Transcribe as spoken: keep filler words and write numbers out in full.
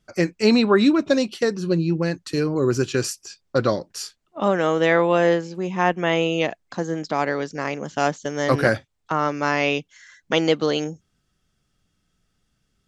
And Amy, were you with any kids when you went too, or was it just adults? Oh no, there was we had my cousin's daughter was nine with us, and then Okay. um my my nibbling